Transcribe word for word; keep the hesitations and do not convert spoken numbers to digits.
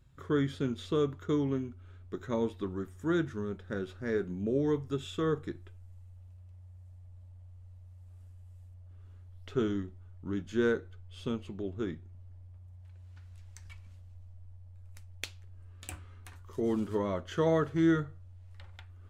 increase in subcooling because the refrigerant has had more of the circuit to reject sensible heat. According to our chart here,